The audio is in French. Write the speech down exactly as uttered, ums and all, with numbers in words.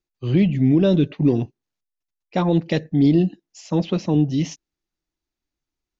Rue du Moulin de Toulon, quarante-quatre mille cent soixante-dix